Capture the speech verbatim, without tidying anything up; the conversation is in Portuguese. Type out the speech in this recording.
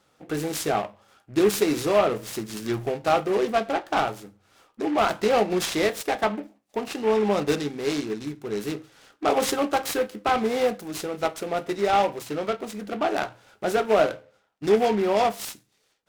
presencial. Deu seis horas, você desliga o computador e vai para casa. Tem alguns chefes que acabam continuando mandando e-mail ali, por exemplo, mas você não está com seu equipamento, você não está com seu material, você não vai conseguir trabalhar. Mas agora, no home office,